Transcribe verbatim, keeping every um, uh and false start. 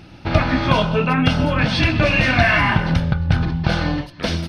Fatti sotto, dammi pure cento lire!